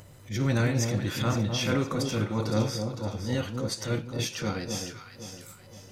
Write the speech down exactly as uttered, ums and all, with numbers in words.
Juveniles can be found in shallow coastal waters or near coastal estuaries.